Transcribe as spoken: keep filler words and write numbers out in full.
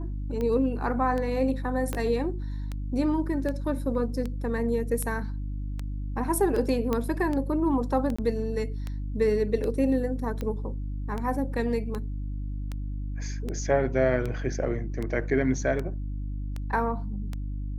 يعني قول أربع ليالي خمس أيام، دي ممكن تدخل في بادجت تمانية تسعة على حسب الأوتيل. هو الفكرة إن كله مرتبط بال... ب- بالأوتيل اللي انت هتروحه، على حسب كام نجمة. الس- السعر ده رخيص قوي، انت متأكدة من السعر ده؟ اه.